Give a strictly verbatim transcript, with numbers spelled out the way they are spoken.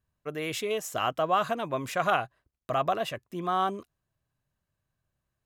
प्रदेशे सातवाहनवंशः प्रबलशक्तिमान्